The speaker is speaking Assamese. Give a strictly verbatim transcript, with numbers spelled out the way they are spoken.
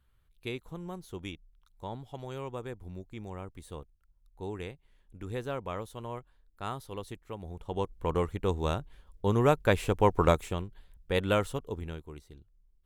কেইখনমান ছবিত কম সময়ৰ বাবে ভুমুকি মৰাৰ পিছত কৌৰে দুহেজাৰ বাৰ চনৰ কান চলচ্চিত্ৰ মহোৎসৱত প্ৰদৰ্শিত হোৱা অনুৰাগ কাশ্যপৰ প্ৰডাকচন পেডলাৰ্ছত অভিনয় কৰিছিল।